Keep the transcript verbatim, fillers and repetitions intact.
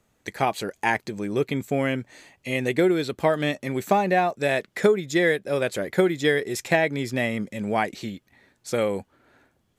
The cops are actively looking for him, and they go to his apartment, and we find out that Cody Jarrett, oh, that's right, Cody Jarrett is Cagney's name in White Heat. So